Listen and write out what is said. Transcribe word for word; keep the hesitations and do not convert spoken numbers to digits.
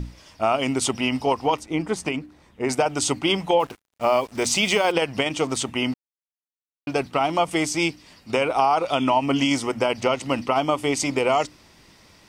uh, in the Supreme Court. What's interesting is that the Supreme Court, uh, the C J I-led bench of the Supreme Court, that prima facie there are anomalies with that judgment. Prima facie there are